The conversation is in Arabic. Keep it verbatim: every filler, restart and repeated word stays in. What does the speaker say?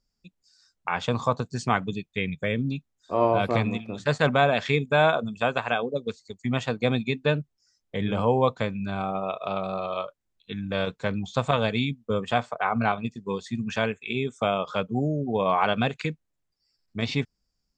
عشان خاطر تسمع الجزء التاني، فاهمني؟ اه، آه كان فاهمك فاهم. المسلسل بقى الاخير ده انا مش عايز احرقه لك، بس كان في مشهد جامد جدا، اللي مم. هو كان آه آه اللي كان مصطفى غريب مش عارف عامل عمليه البواسير ومش عارف ايه، فخدوه على مركب ماشي،